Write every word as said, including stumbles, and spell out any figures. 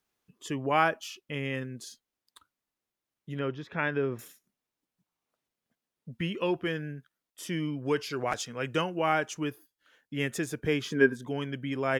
to watch and, you know, just kind of be open to what you're watching. Like, don't watch with the anticipation that it's going to be like